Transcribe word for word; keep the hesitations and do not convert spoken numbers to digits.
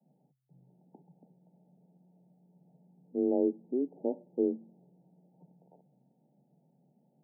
Найти часы.